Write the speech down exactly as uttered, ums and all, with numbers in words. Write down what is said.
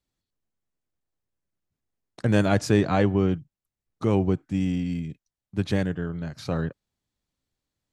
And then I'd say I would go with the the janitor next. Sorry.